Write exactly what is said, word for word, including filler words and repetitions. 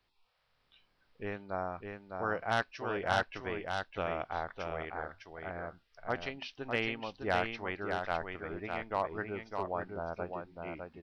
in uh, in uh, where it actually activates the actuator. actuator. I changed the name of the actuator, actuator, and got rid of the one that I didn't need.